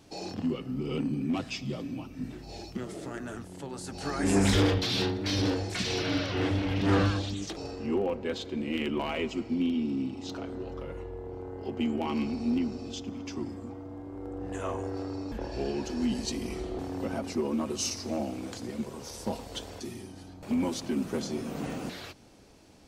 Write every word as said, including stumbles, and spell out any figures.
You have learned much, young one. You'll find I'm full of surprises. Your destiny lies with me, Skywalker. Obi-Wan knew this to be true. No. All too easy. Perhaps you're not as strong as the Emperor thought. Most impressive.